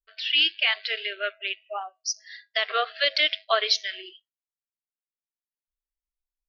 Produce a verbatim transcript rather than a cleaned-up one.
three cantilever platforms that were fitted originally.